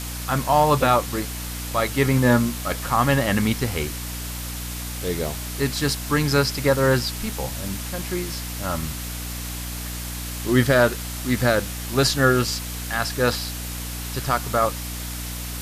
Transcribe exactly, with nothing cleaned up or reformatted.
I'm all about re- by giving them a common enemy to hate. There you go. It just brings us together as people and countries. Um, we've had we've had listeners ask us to talk about